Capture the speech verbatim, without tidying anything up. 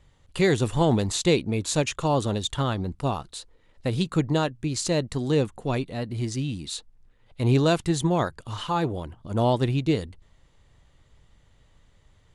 Cares of home and state made such calls on his time and thoughts that he could not be said to live quite at his ease, and he left his mark, a high one, on all that he did.